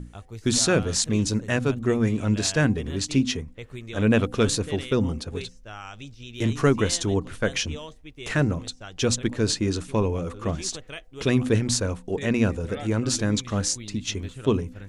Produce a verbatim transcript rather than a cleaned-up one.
whose service means an ever-growing understanding of his teaching and an ever-closer fulfillment of it, in progress toward perfection, cannot, just because he is a follower of Christ, claim for himself or any other that he understands Christ's teaching fully